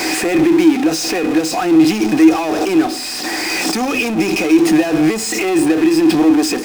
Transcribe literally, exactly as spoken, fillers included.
Verb be plus verb plus ing, they are in us, to indicate that this is the present progressive